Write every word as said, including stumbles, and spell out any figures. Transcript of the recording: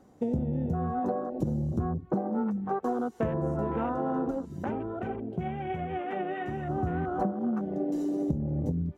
On a fat cigar without a care.